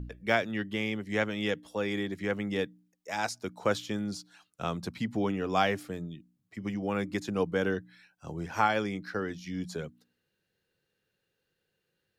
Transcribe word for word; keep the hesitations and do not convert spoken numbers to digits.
gotten your game, if you haven't yet played it, if you haven't yet asked the questions um, to people in your life and people you want to get to know better, uh, we highly encourage you to